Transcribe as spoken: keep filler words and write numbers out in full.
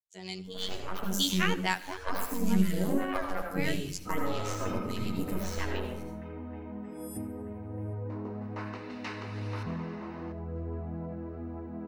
and he he had that past in him where he's happy.